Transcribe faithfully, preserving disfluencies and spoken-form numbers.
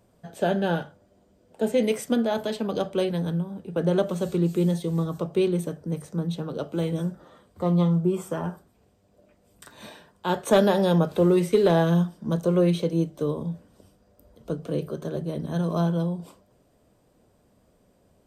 At sana, kasi next month ata siya mag-apply ng ano, ipadala pa sa Pilipinas yung mga papeles at next month siya mag-apply ng kanyang visa. At sana nga matuloy sila, matuloy siya dito. Pag-pray ko talaga araw-araw.